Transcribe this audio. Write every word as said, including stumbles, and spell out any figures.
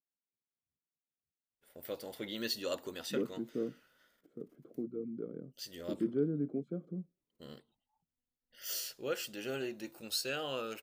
Enfin, entre guillemets, c'est du rap commercial, Bah, quoi. c'est ça. Ça a plus trop d'âme derrière. C'est du Et rap. t'es déjà allé à des concerts, toi? Mm. Ouais, je suis déjà allé à des concerts. euh,